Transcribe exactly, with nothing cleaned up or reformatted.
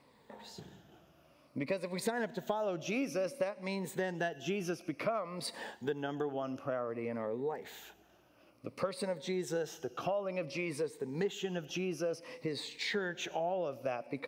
Because if we sign up to follow Jesus, that means then that Jesus becomes the number one priority in our life. The person of Jesus, the calling of Jesus, the mission of Jesus, his church, all of that becomes